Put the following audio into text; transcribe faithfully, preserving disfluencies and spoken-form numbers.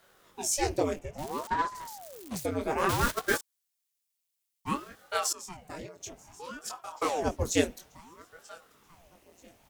сто сто грамм, sessenta y ocho por ciento.